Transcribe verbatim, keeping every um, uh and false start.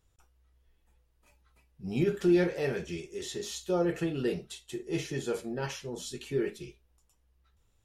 Nuclear energy is historically linked to issues of national security.